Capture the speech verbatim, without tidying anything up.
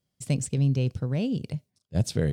Thanksgiving Day parade. That's very